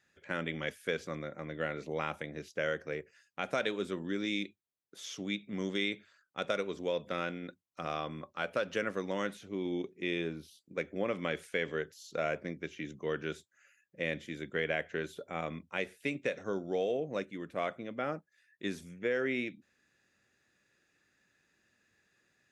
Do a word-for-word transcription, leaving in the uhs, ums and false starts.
pounding my fist on the on the ground, just laughing hysterically. I thought it was a really sweet movie. I thought it was well done. Um, I thought Jennifer Lawrence, who is like one of my favorites, uh, I think that she's gorgeous and she's a great actress. Um, I think that her role, like you were talking about, is very